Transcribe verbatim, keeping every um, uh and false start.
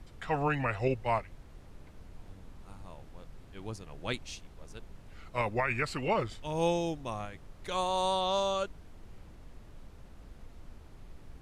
covering my whole body. Wow, what? It wasn't a white sheet, was it? Uh, why, yes it was. Oh my God.